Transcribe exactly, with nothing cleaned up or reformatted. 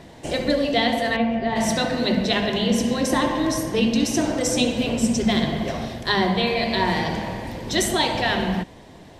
It really does, and I've uh, spoken with Japanese voice actors. They do some of the same things to them. Uh, they're uh, just like um,